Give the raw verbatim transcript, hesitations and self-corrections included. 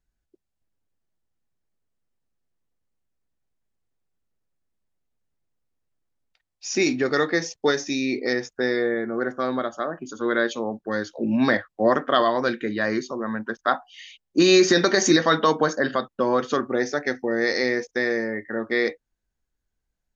Sí, yo creo que pues si este, no hubiera estado embarazada, quizás hubiera hecho pues un mejor trabajo del que ya hizo, obviamente está. Y siento que sí le faltó pues el factor sorpresa que fue este, creo que